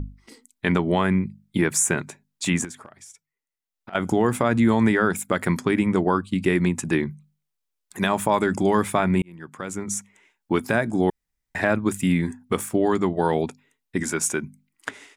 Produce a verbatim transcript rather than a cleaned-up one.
and the one you have sent, Jesus Christ. I have glorified you on the earth by completing the work you gave me to do. Now, Father, glorify me in your presence with that glory I had with you before the world existed.